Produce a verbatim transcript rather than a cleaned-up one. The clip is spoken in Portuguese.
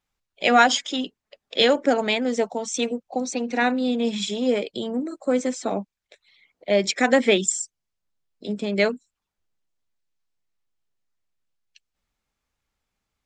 Eu acho que eu, pelo menos, eu consigo concentrar minha energia em uma coisa só, é, de cada vez, entendeu?